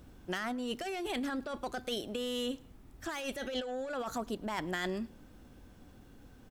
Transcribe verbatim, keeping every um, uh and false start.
นานีก็ยังเห็นทำตัวปกติดีใครจะไปรู้ล่ะว่าเขาคิดแบบนั้น